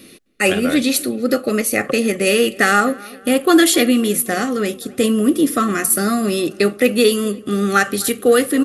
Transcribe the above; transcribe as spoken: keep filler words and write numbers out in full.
Aí livro de Verdade. estudo eu comecei a perder e tal. E aí quando eu chego em Miss Dalloway, que tem muita informação, e eu peguei um, um lápis de cor e fui